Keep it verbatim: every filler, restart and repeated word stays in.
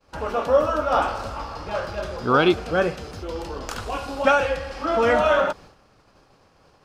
Push up further or not? You gotta, you gotta go. You ready? Ready. Got it. Clear.